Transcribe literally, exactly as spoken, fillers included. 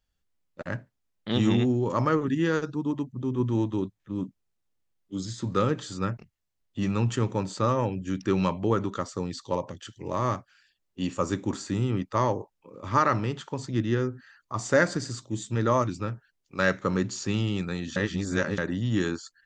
né? E Uhum. o, a maioria do, do, do, do, do, do- do- dos estudantes, né, que não tinham condição de ter uma boa educação em escola particular e fazer cursinho e tal, raramente conseguiria acesso a esses cursos melhores, né? Na época, medicina, engen- engenharias.